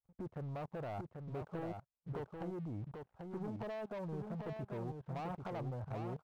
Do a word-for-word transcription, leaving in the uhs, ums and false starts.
बिथोनमाफोरा बेखौ दबथायोदि सुबुंफोरा गावनि सम्पथिखौ मा खालामनो हायो